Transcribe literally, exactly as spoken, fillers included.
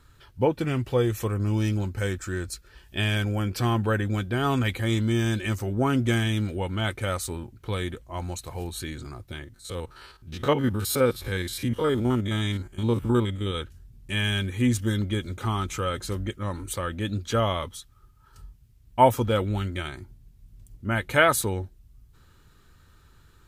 Both of them played for the New England Patriots. And when Tom Brady went down, they came in. And for one game, well, Matt Castle played almost the whole season, I think. So Jacoby Brissett's case, he played one game and looked really good. And he's been getting contracts, so get, I'm sorry, getting jobs off of that one game. Matt Castle,